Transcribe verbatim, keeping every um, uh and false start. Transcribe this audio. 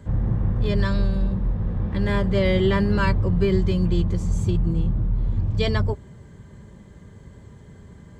Yan ang another landmark o building dito sa Sydney. Diyan ako